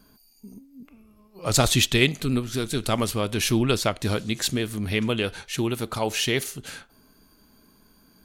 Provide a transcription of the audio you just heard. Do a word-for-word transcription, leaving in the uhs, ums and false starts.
als Assistent und damals war der Schule, sagte halt nichts mehr vom Hämmerle, Schule Verkaufschef.